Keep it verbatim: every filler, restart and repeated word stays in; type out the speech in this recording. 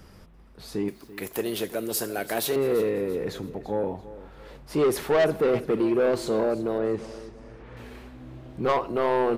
Sí, que estén inyectándose en la calle es un poco... Sí, es fuerte, es peligroso, no es... No, no,